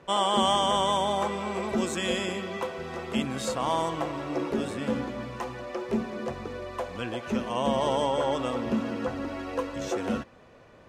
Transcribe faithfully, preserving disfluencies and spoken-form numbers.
o'zing inson o'zing milki olam ichra